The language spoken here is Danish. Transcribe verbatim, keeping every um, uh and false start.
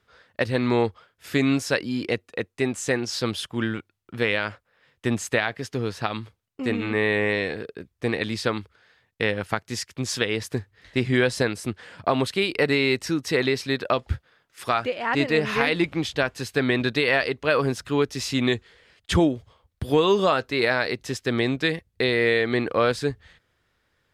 At han må finde sig i, at, at den sans, som skulle være den stærkeste hos ham, mm. den, øh, den er ligesom øh, faktisk den svageste. Det er høresansen. Og måske er det tid til at læse lidt op fra det, det, det Heiligenstadt-testamente. Det er et brev, han skriver til sine to brødre. Det er et testamente, øh, men også